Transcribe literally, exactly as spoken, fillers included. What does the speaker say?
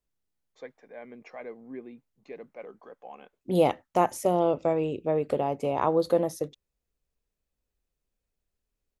like to them and try to really get a better grip on it. Yeah, that's a very, very good idea. I was going to suggest